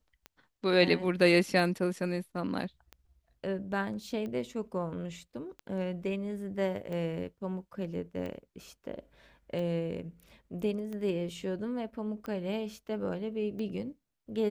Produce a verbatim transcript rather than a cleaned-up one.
Böyle burada yaşayan çalışan insanlar. E, Ben şeyde şok olmuştum. E, Denizli'de, e, Pamukkale'de işte e, Denizli'de yaşıyordum ve Pamukkale'ye işte böyle bir, bir gün